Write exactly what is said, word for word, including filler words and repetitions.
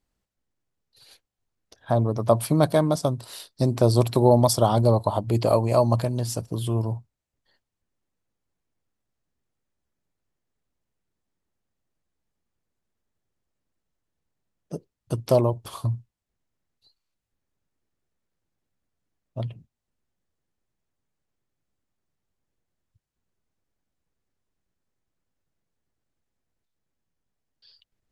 حلو ده. طب في مكان مثلا انت زرته جوه مصر عجبك وحبيته قوي، او مكان نفسك تزوره؟ الطلب. حلو.